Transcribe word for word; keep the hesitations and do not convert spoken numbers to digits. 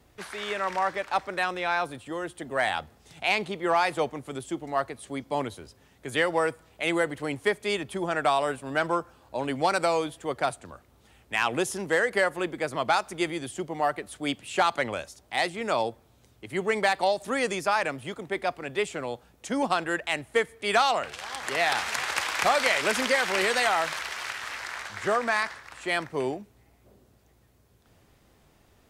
You see in our market, up and down the aisles, it's yours to grab. And keep your eyes open for the supermarket sweep bonuses, because they're worth anywhere between fifty to two hundred dollars. Remember, only one of those to a customer. Now listen very carefully, because I'm about to give you the supermarket sweep shopping list. As you know, if you bring back all three of these items, you can pick up an additional two hundred fifty dollars. Wow. Yeah. Okay, listen carefully. Here they are. Germac shampoo,